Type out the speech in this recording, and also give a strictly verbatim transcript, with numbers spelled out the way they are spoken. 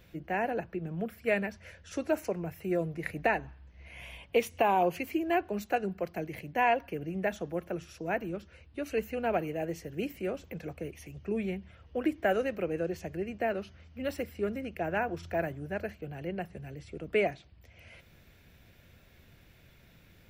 facilitar a las pymes murcianas su transformación digital. Esta oficina consta de un portal digital que brinda soporte a los usuarios y ofrece una variedad de servicios, entre los que se incluyen un listado de proveedores acreditados y una sección dedicada a buscar ayudas regionales, nacionales y europeas.